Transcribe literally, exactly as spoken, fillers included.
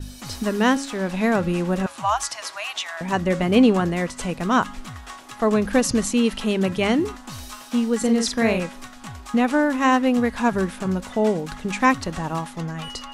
The master of Harrowby would have lost his wager had there been anyone there to take him up. For when Christmas Eve came again, he was in his grave, never having recovered from the cold contracted that awful night.